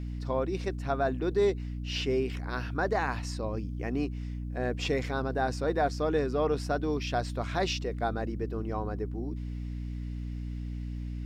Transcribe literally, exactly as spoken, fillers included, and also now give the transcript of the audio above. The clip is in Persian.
تاریخ تولد شیخ احمد احصایی. یعنی شیخ احمد احصایی در سال هزار و صد و شصت و هشت قمری به دنیا آمده بود.